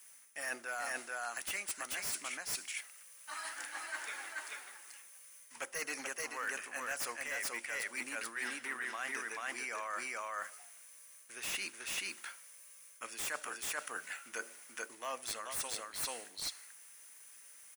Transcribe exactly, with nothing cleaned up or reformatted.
And, uh, and uh, I changed my I changed message. my message. But they didn't, but get, they the didn't get the word. And that's okay, and that's okay because we because need to, re- need to be reminded, be reminded that, we are, that we are the sheep, the sheep of the shepherd, the shepherd that, that loves our loves souls. Our souls.